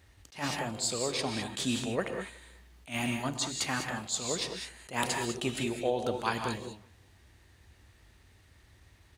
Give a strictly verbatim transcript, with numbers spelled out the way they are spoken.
Tap on search on your keyboard, and once you tap on search, that will give you all the Bible